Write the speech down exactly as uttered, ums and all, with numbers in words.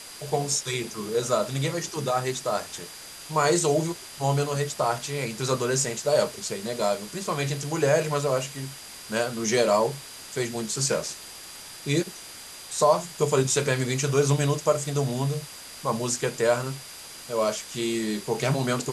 o conceito, exato. Ninguém vai estudar Restart. Mas houve um fenômeno Restart entre os adolescentes da época, isso é inegável. Principalmente entre mulheres, mas eu acho que, né, no geral, fez muito sucesso. E só que eu falei do C P M vinte e dois, Um Minuto para o Fim do Mundo, uma música eterna. Eu acho que qualquer momento que